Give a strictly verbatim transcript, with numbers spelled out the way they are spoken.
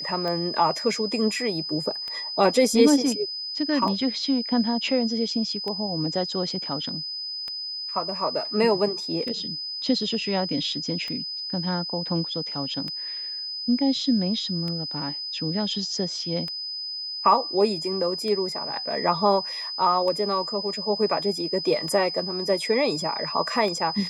他们啊、呃、特殊定制一部分，呃，这些信息。这个你就去看他确认这些信息过后，我们再做一些调整。好的，好的，没有问题。确实，确实是需要点时间去跟他沟通做调整，应该是没什么了吧？主要是这些。好，我已经都记录下来了。然后啊、呃，我见到客户之后会把这几个点再跟他们再确认一下，然后看一下